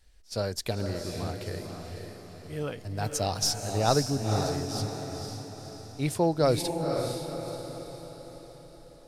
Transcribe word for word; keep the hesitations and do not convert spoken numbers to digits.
So it's going to be a good marquee. Really? And that's us. And the other good news is, if all goes to